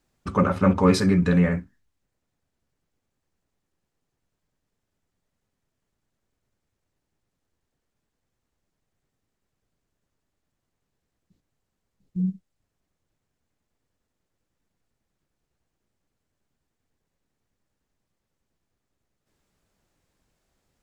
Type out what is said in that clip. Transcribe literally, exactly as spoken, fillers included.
تكون افلام كويسه جدا يعني.